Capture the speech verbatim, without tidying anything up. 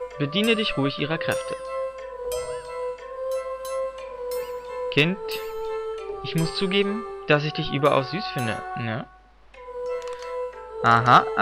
Bediene dich ruhig ihrer Kräfte. Kind, ich muss zugeben, dass ich dich überaus süß finde, ne? Aha,